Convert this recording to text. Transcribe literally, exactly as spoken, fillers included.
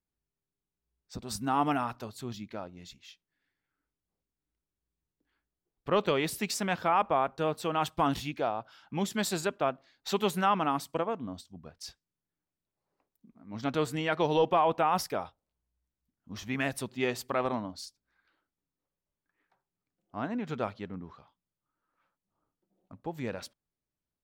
Co to znamená to, co říká Ježíš. Proto, jestli chceme chápat to, co náš Pán říká, musíme se zeptat, co to znamená spravedlnost vůbec. Možná to zní jako hloupá otázka. Už víme, co je spravedlnost. Ale není to tak jednoduché. Pověda